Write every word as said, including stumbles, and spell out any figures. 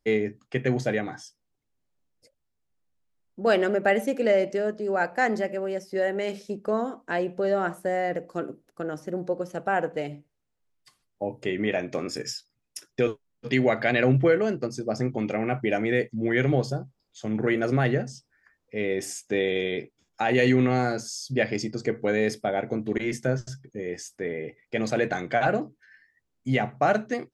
Eh, ¿qué te gustaría más? Bueno, me parece que la de Teotihuacán, ya que voy a Ciudad de México, ahí puedo hacer, con- conocer un poco esa parte. Ok, mira, entonces, Teotihuacán era un pueblo, entonces vas a encontrar una pirámide muy hermosa, son ruinas mayas. Este, ahí hay unos viajecitos que puedes pagar con turistas, este, que no sale tan caro. Y aparte,